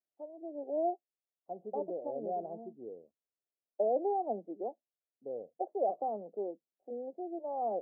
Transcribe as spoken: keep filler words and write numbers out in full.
한식이고 한식인데 애매한 한식이에요. 애매한 한식이요? 네. 혹시 약간 그 중식이나